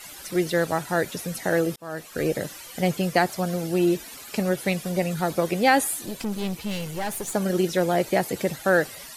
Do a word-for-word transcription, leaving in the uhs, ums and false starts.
to reserve our heart just entirely for our Creator. And I think that's when we can refrain from getting heartbroken. Yes, you can be in pain. Yes, if somebody leaves your life, yes, it could hurt.